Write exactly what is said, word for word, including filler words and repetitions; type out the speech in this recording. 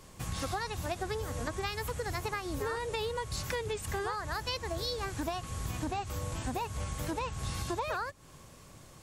ところでこれ飛ぶにはどのくらいの速度出せばいいの？なんで今聞くんですか？もうローテートでいいや。飛べ飛べ飛べ飛べ飛べ飛べ。